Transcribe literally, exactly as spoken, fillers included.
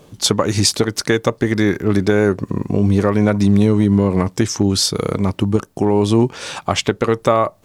třeba i historické etapy, kdy lidé umírali na dýmňový mor, na tyfus, na tuberkulózu, až teprve ta